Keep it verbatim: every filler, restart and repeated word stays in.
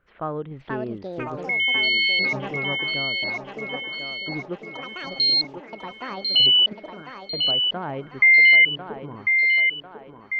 Followed his gaze. He was looking at the dog. He was looking at the dog. Head by side, with head by side, with head by side.